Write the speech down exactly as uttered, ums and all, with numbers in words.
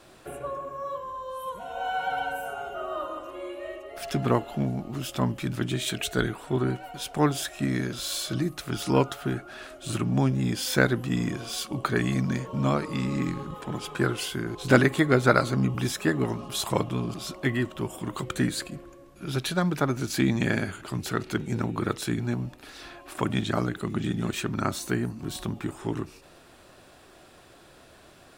W tym roku wystąpi dwadzieścia cztery chóry z Polski, z Litwy, z Łotwy, z Rumunii, z Serbii, z Ukrainy. No i po raz pierwszy z dalekiego, a zarazem i bliskiego wschodu, z Egiptu, chór koptyjski. Zaczynamy tradycyjnie koncertem inauguracyjnym. W poniedziałek o godzinie osiemnastej wystąpi chór